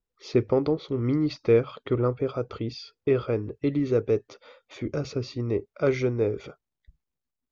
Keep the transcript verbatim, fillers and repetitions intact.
C'est pendant son ministère que l'impératrice et reine Élisabeth fut assassinée à Genève.